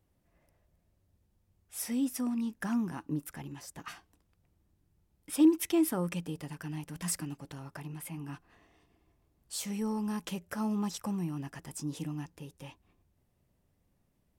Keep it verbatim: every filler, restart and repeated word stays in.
膵臓にがんが見つかりました。精密検査を受けていただかないと確かなことは分かりませんが、腫瘍が血管を巻き込むような形に広がっていて、